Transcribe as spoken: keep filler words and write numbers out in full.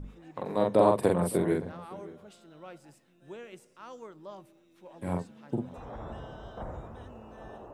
Onlar daha temel seviyede. Ya bu